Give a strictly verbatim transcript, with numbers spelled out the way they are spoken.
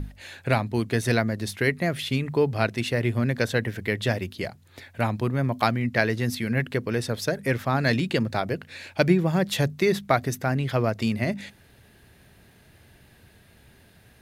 रामपुर के जिला मजिस्ट्रेट ने अफशीन को भारतीय शहरी होने का सर्टिफिकेट जारी किया। रामपुर में मकामी इंटेलिजेंस यूनिट के पुलिस अफसर इरफान अली के मुताबिक अभी वहां छत्तीस पाकिस्तानी खवातीन हैं